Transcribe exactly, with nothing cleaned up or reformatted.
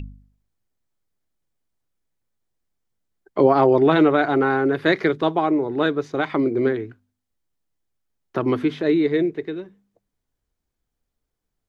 والله انا را- انا انا فاكر طبعا والله، بس رايحه من دماغي. طب ما فيش اي هنت كده؟